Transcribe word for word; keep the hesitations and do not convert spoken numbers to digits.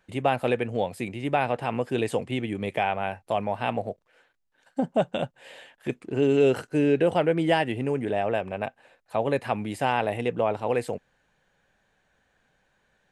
ที่บ้านเขาเลยเป็นห่วงสิ่งที่ที่บ้านเขาทำก็คือเลยส่งพี่ไปอยู่อเมริกามาตอนมห้ามหกคือคือคือด้วยความที่มีญาติอยู่ที่นู่นอยู่แล้วแหละแบบนั้นอ่ะเขาก็เลยทำวีซ่าอะไรให้เรียบร้อยแล้วเขาก็เลยส่ง